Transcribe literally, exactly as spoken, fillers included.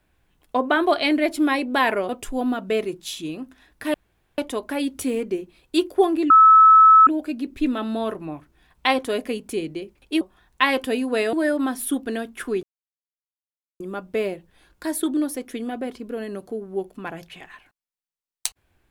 Obambo en rech ma ibaro otuo maber e chieng', kaeto ka itede, ikuongi luoke gi pi mamor mor, aeto eka itede, aeto iweyo weyo ma supne ochwiny maber. Ka supno osechwiny maber tibiro neno kowuok marachar.